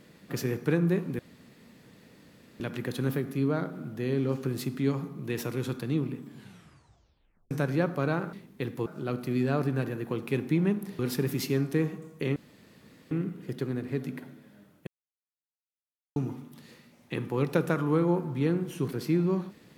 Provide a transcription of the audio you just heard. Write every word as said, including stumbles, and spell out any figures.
que se desprende de la aplicación efectiva de los principios de desarrollo sostenible. Ya para el, la actividad ordinaria de cualquier pyme poder ser eficiente en gestión energética, en poder tratar luego bien sus residuos